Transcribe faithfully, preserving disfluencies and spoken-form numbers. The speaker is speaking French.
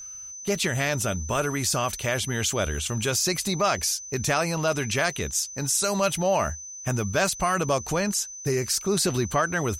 Get your hands on buttery soft cashmere sweaters from just sixty bucks, Italian leather jackets, and so much more. And the best part about Quince, they exclusively partner with